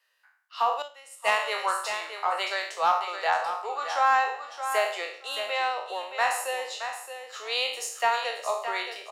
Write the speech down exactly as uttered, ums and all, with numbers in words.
How will this standard work to you? Are they going to upload that to Google Drive, send you an email or message, create a standard operating